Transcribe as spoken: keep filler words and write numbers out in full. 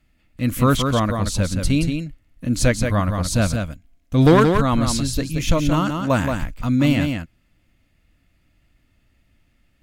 in First Chronicles seventeen and Second Chronicles seven. The Lord, the Lord promises that you shall not lack a man